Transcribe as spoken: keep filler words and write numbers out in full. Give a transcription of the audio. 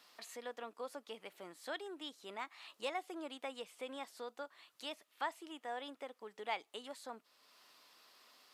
Marcelo Troncoso, que es defensor indígena, y a la señorita Yesenia Soto, que es facilitadora intercultural. Ellos son